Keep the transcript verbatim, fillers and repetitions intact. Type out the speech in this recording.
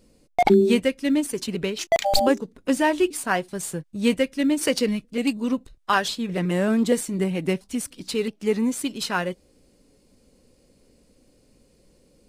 Yedekleme seçili beş. Backup özellik sayfası. Yedekleme seçenekleri grup. Arşivleme öncesinde hedef disk içeriklerini sil işaret.